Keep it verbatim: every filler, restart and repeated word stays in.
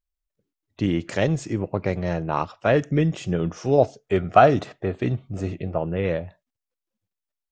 Die Grenzübergänge nach Waldmünchen und Furth im Wald befinden sich in der Nähe.